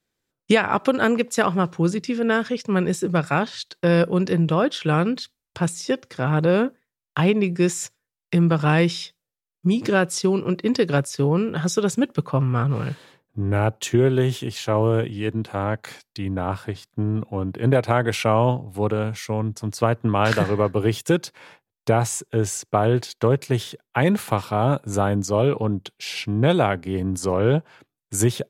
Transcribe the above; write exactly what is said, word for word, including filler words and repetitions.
Ja, ab und an gibt es ja auch mal positive Nachrichten. Man ist überrascht. Und in Deutschland passiert gerade einiges im Bereich Migration und Integration. Hast du das mitbekommen, Manuel? Natürlich, ich schaue jeden Tag die Nachrichten und in der Tagesschau wurde schon zum zweiten Mal darüber berichtet, dass es bald deutlich einfacher sein soll und schneller gehen soll, sich